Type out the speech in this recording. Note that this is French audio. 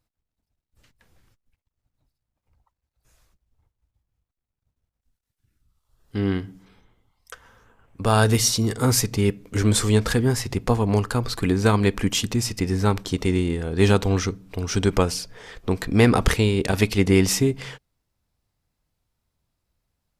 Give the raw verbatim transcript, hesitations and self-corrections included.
Hmm. Bah, Destiny un, c'était, je me souviens très bien, c'était pas vraiment le cas parce que les armes les plus cheatées, c'était des armes qui étaient euh, déjà dans le jeu, dans le jeu de base. Donc même après, avec les D L C,